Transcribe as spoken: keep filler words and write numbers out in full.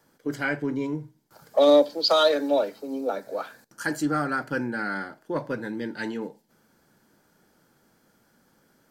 ผู้ชายผู้หญิงเอ่อผู้ชายน้อยผู้หญิงหลายกว่าคันสิว่าละเพิ่นน่ะพวกเพิ่นนั่นแม่นอายุ